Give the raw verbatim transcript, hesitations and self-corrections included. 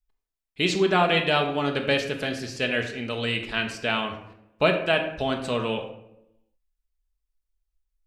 He's without a doubt one of the best defensive centers in the league, hands down, but that point total